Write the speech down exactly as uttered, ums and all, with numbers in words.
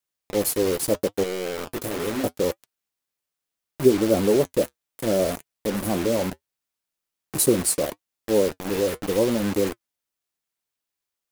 Och så satte på gitarrrummet och gjorde den låten eh, och den handlade om Sundsvall. Och det, det var väl en del